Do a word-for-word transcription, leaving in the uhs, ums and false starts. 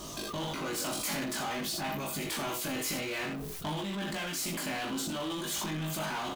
upwards of ten times at roughly twelve thirty a m, only when Darren Sinclair was no longer screaming for help